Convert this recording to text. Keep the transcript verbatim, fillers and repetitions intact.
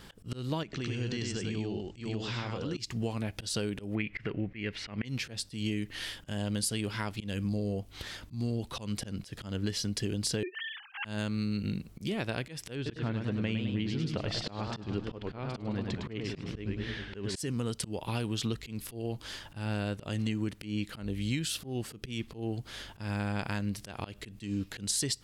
the likelihood is that you'll you'll have at least one episode a week that will be of some interest to you, um, and so you'll have, you know, more more content to kind of listen to. And so um, yeah, that, I guess those are kind of the main reasons that I started the podcast. I wanted to create something that was similar to what I was looking for, uh, that I knew would be kind of useful for people, uh, and that I could do consistently.